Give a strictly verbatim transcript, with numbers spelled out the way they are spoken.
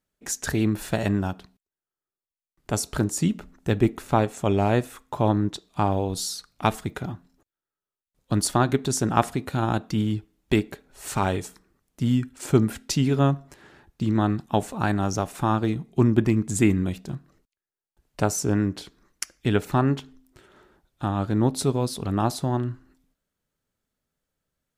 extrem verändert. Das Prinzip der Big Five for Life kommt aus Afrika. Und zwar gibt es in Afrika die Big Five, die fünf Tiere, die man auf einer Safari unbedingt sehen möchte. Das sind Elefant, äh, Rhinoceros oder Nashorn,